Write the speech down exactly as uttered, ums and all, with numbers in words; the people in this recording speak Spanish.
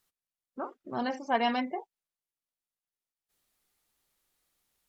¿no? No necesariamente.